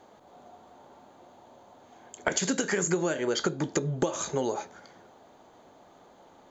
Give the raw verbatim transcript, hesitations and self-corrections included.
а че ты так разговариваешь как будто бахнула